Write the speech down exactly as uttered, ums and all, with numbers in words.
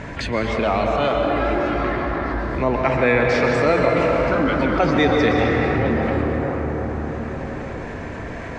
كتبغي نشري عصير نلقى حدايا هاد الشخص هذا مبقاش ديال التهديد.